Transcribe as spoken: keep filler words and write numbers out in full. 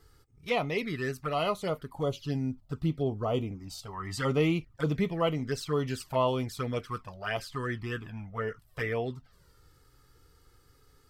Yeah, maybe it is, but I also have to question the people writing these stories. Are they, are the people writing this story just following so much what the last story did and where it failed?